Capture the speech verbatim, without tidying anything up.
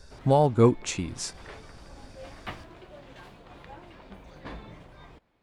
Small goat cheese.